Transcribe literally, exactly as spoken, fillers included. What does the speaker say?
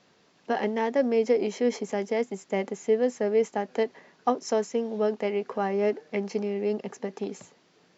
but another major issue she suggests is that the civil service started outsourcing work that required engineering expertise